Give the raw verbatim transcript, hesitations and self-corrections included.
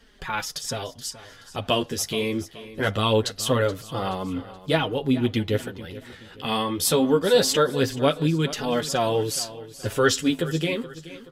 past selves about this game and about sort of, um, yeah, what we would do differently. Um, so we're going to start with what we would tell ourselves the first week of the game,